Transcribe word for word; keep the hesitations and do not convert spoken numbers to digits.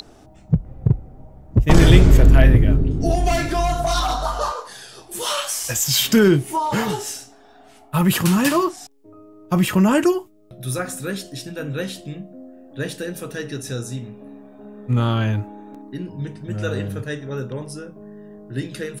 Ich nehme den linken Verteidiger. Oh mein Gott, was? Es ist still. Was? Habe ich Ronaldo? Habe ich Ronaldo? Du sagst recht, ich nehme deinen rechten. Rechter Innenverteidiger C R sieben. Nein. In, mit mittlerer Innenverteidiger war der Bronze. Linker Innenverteidiger